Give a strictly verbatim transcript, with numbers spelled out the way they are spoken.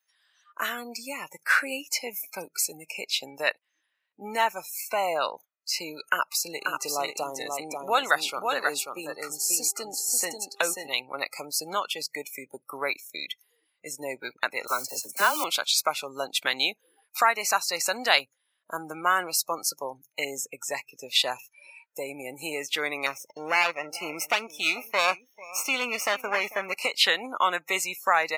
And yeah, the creative folks in the kitchen that never fail to absolutely, absolutely delight diners. Delight diners. One restaurant one that restaurant has been that consistent, consistent since opening when it comes to not just good food but great food is Nobu at the Atlantis. It's now launched actually a special lunch menu, Friday, Saturday, Sunday, and the man responsible is Executive Chef Damien. He is joining us live on Teams. Thank you for stealing yourself away from the kitchen on a busy Friday.